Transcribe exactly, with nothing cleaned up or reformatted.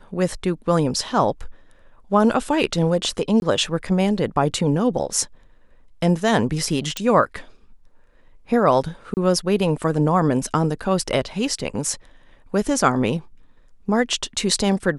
with Duke William's help, won a fight in which the English were commanded by two nobles, and then besieged York. Harold, who was waiting for the Normans on the coast at Hastings, with his army, marched to Stamford